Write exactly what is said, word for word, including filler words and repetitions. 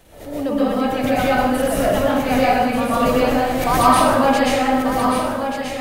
पूर्ण